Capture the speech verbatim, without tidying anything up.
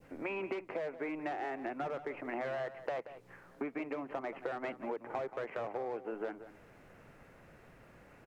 Me and Dick has been, and another fisherman here, Art Stack, we've been doing some experimenting with high pressure hoses and